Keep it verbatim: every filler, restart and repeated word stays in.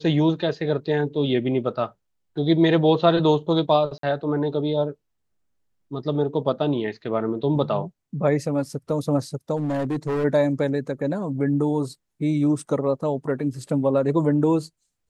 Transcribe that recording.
से यूज कैसे करते हैं तो ये भी नहीं पता, क्योंकि मेरे बहुत सारे दोस्तों के पास है तो मैंने कभी यार, मतलब मेरे को पता नहीं है इसके बारे में, तुम बताओ। भाई समझ सकता हूँ, समझ सकता हूँ। मैं भी थोड़े टाइम पहले तक है ना विंडोज ही यूज कर रहा था ऑपरेटिंग सिस्टम वाला। देखो विंडोज